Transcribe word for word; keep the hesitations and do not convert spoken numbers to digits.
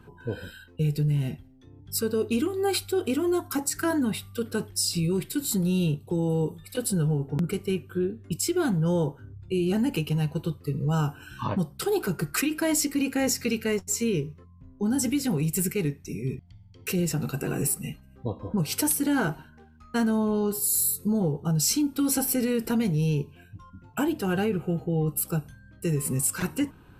えっとね、そのいろんな人、いろんな価値観の人たちを一つに、こう、一つの方を向けていく一番のやんなきゃいけないことっていうのは、はい、もうとにかく繰り返し繰り返し繰り返し、同じビジョンを言い続けるっていう経営者の方がですね、もうひたすら、あの、もう、あの、浸透させるために、ありとあらゆる方法を使ってですね、使ってっ